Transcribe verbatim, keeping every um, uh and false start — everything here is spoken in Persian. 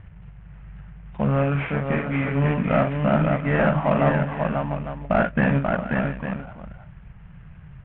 خدا رو شکر بیرون رفتن دیگه حالم حالم بد نمیکنه.